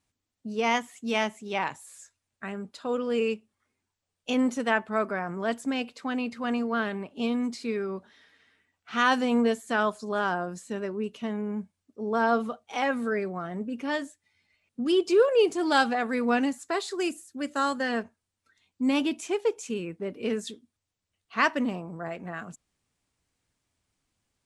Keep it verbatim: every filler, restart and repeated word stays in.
Yes, yes, yes. I'm totally into that program. Let's make twenty twenty-one into having the self-love so that we can love everyone, because we do need to love everyone, especially with all the negativity that is happening right now.